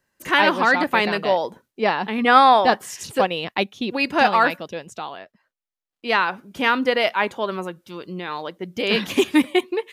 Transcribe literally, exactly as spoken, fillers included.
kind of hard to find the gold. It. Yeah. I know. That's so funny. I keep we put telling our, Michael to install it. Yeah. Cam did it. I told him, I was like, do it now. Like the day it came in,